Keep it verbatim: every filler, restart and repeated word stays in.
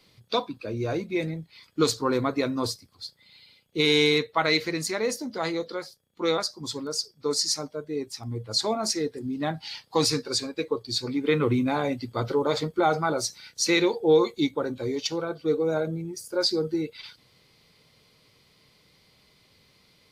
tópica, y ahí vienen los problemas diagnósticos. Eh, para diferenciar esto, entonces hay otras pruebas como son las dosis altas de dexametasona, se determinan concentraciones de cortisol libre en orina a veinticuatro horas en plasma, a las cero y cuarenta y ocho horas luego de la administración de